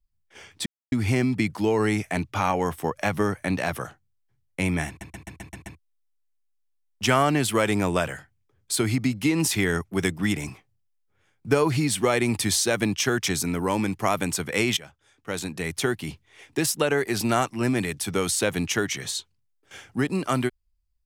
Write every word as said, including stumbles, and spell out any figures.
To him be glory and power forever and ever. Amen. John is writing a letter, so he begins here with a greeting. Though he's writing to seven churches in the Roman province of Asia, present-day Turkey, this letter is not limited to those seven churches. Written under